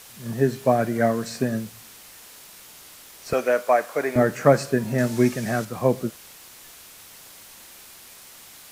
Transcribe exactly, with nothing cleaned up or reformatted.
in his body our sin, so that by putting our trust in him we can have the hope of